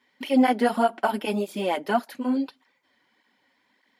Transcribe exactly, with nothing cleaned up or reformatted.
Championnat d'Europe organisé à Dortmund.